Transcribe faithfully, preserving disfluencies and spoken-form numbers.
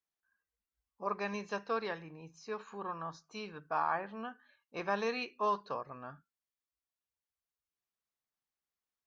Organizzatori all'inizio furono Steve Byrne e Valerie Hawthorne.